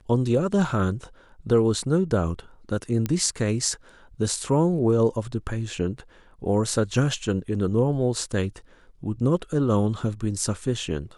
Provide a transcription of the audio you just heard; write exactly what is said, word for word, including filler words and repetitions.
On the other hand, there was no doubt that in this case, the strong will of the patient or suggestion in a normal state would not alone have been sufficient.